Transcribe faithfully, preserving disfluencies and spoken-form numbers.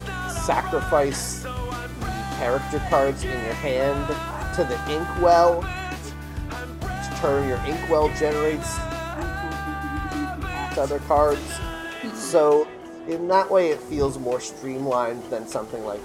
sacrifice the character cards in your hand to the inkwell. Each turn, your inkwell generates other cards. So in that way, it feels more streamlined than something like